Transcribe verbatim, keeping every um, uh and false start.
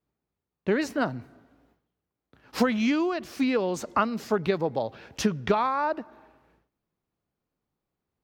There is none. For you, it feels unforgivable. To God,